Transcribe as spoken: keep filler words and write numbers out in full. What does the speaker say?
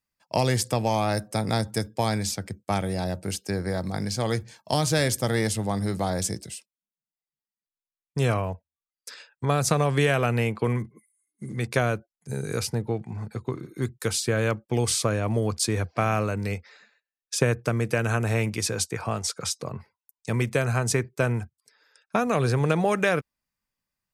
alistavaa, että näytti, että painissakin pärjää ja pystyy viemään. Niin se oli aseista riisuvan hyvä esitys. Joo. Mä sanon vielä niin kuin, mikä, jos niin kuin joku ykkössiä ja plussa ja muut siihen päälle, niin se, että miten hän henkisesti hanskasi ton. Ja miten hän sitten, hän oli semmoinen moderni